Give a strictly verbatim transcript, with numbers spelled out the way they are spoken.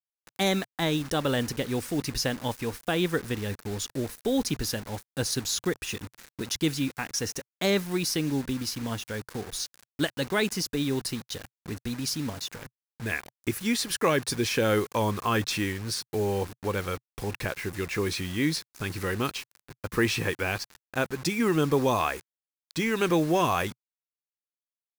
M A N N to get your forty percent off your favourite video course or forty percent off a subscription, which gives you access to every single B B C Maestro course. Let the greatest be your teacher with B B C Maestro. Now, if you subscribe to the show on iTunes or whatever podcatcher of your choice you use, thank you very much. Appreciate that. Uh, but do you remember why? Do you remember why